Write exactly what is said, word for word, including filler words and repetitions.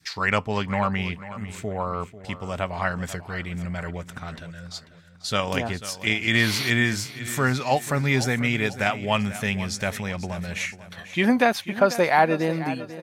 Trade Up will ignore me for people that have a higher mythic rating, no matter what the content is. So like yeah. it's it, it is it is for as alt friendly as they made it, that one thing is definitely a blemish. Do you think that's because they added in the